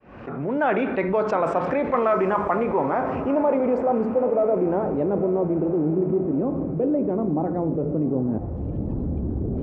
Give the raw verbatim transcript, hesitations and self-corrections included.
முன்னாடி டெக்பாஸ் சேனலை சப்ஸ்கிரைப் பண்ணல அப்படின்னா பண்ணிக்கோங்க. இந்த மாதிரி வீடியோஸ்லாம் மிஸ் பண்ணக்கூடாது அப்படின்னா என்ன பண்ணணும் அப்படின்றது உங்களுக்கே தெரியும். பெல் ஐக்கானை மறக்காமல் ப்ரெஸ் பண்ணிக்கோங்க.